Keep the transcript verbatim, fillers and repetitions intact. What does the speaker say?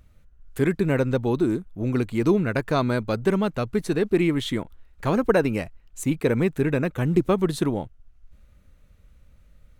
திருட்டு நடந்தபோது உங்களுக்கு எதுவும் நடக்காம பத்திரமா தப்பிச்சதே பெரிய விஷயம். கவலப்படாதீங்க, சீக்கிரமே திருடன கண்டிப்பா பிடிச்சிருவோம்.